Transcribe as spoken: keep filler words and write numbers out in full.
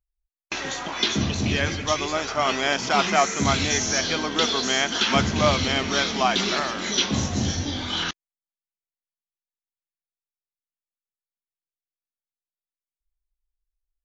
Yeah, this is Brother Lynch Hung, man. Shouts out to my niggas at Hilla River, man. Much love, man. Rest life.